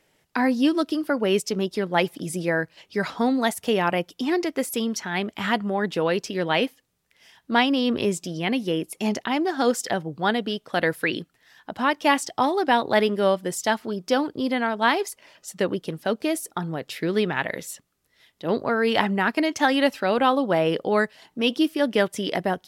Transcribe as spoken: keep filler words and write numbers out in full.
Are you looking for ways to make your life easier, your home less chaotic, and at the same time add more joy to your life? My name is Deanna Yates, and I'm the host of Wanna Be Clutter-Free, a podcast all about letting go of the stuff we don't need in our lives so that we can focus on what truly matters. Don't worry, I'm not going to tell you to throw it all away or make you feel guilty about